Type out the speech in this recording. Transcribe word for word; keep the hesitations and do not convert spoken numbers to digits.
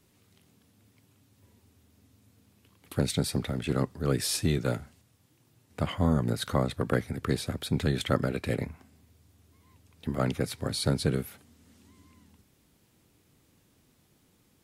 For instance, sometimes you don't really see the, the harm that's caused by breaking the precepts until you start meditating. Your mind gets more sensitive.